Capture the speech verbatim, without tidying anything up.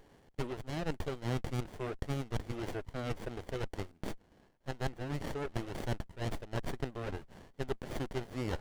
It was not until nineteen fourteen that he was retired from the Philippines, and then very shortly was sent across the Mexican border in the Pachuca Villa,